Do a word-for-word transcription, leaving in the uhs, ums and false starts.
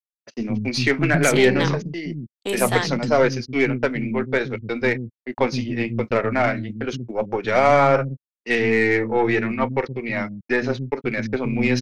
así no funciona, la vida Sí, no es no. así. Esas personas Exacto. a veces tuvieron también un golpe de suerte donde consi- encontraron a alguien que los pudo apoyar, eh, o vieron una oportunidad, de esas oportunidades que son muy